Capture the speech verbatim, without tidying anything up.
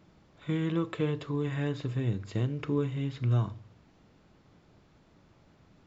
He looked to his feet, then to his left.